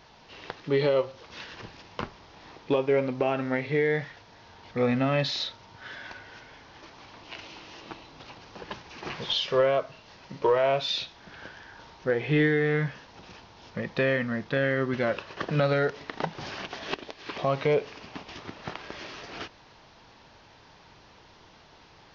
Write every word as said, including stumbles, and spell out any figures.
We have leather on the bottom right here, really nice. The strap, brass right here, right there, and right there. We got another pocket.